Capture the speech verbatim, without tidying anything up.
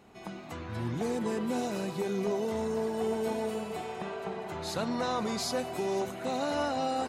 Μου λένε να γελώ σαν να μη σε έχω χάσει,